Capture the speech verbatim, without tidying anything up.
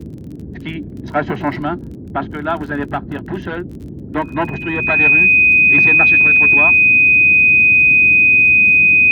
ce qui sera sur son chemin, parce que là, vous allez partir tout seul. Donc, n'obstruez pas les rues, essayez de marcher sur les trottoirs.